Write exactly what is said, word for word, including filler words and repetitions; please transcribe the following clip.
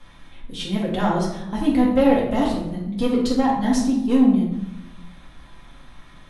If she never does, I think I'd bear it better than give it to that nasty Union."